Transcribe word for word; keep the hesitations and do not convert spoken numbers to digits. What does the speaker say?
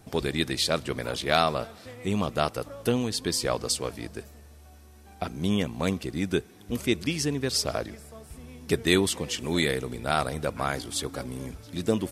poderia deixar de homenageá-la em uma data tão especial da sua vida. A minha mãe querida, um feliz aniversário. Que Deus continue a iluminar ainda mais o seu caminho, lhe dando